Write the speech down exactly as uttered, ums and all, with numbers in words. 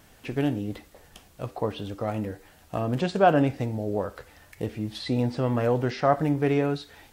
What you're going to need, of course, is a grinder. Um, and just about anything will work. If you've seen some of my older sharpening videos,